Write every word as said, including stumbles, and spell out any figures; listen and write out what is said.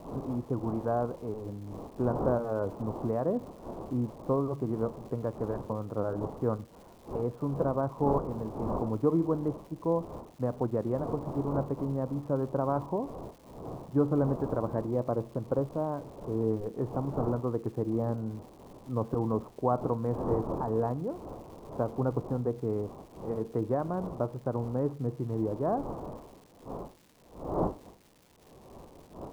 y seguridad en plantas nucleares y todo lo que tenga que ver con radiación. Es un trabajo en el que, como yo vivo en México, me apoyarían a conseguir una pequeña visa de trabajo. Yo solamente trabajaría para esta empresa. Eh, estamos hablando de que serían, no sé, unos cuatro meses al año. O sea, una cuestión de que eh, te llaman, vas a estar un mes, mes y medio allá.